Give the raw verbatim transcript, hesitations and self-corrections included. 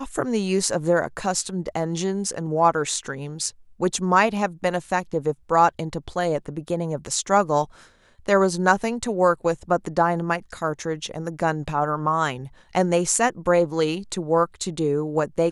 from the use of their accustomed engines and water streams, which might have been effective if brought into play at the beginning of the struggle, there was nothing to work with but the dynamite cartridge and the gunpowder mine, and they set bravely to work to do what they